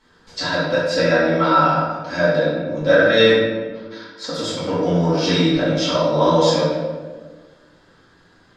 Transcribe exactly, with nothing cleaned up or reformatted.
تحدثت يعني مع هذا المدرب، ستصبح الأمور جيدة إن شاء الله، وسيكون